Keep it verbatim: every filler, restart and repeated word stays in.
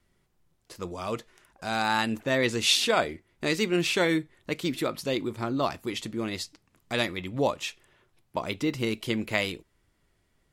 to the world, and there is a show. Now, there's even a show that keeps you up to date with her life, which, to be honest, I don't really watch. But I did hear Kim K